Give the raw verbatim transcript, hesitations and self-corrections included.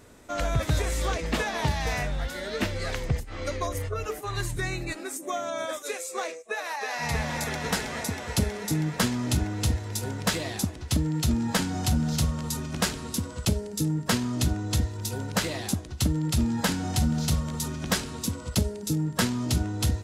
Just like that. The most beautifulest thing in this world. Just like that. No doubt. No doubt.